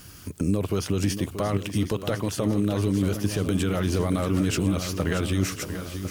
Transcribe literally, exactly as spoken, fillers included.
Northwest Logistic Park i pod taką samą nazwą inwestycja będzie realizowana również u nas w Stargardzie już